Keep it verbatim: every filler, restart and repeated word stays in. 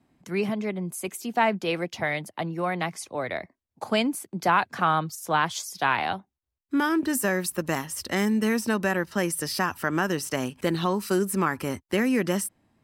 three hundred sixty-five day returns on your next order. Quince.com slash style. Mom deserves the best, and there's no better place to shop for Mother's Day than Whole Foods Market. They're your destination.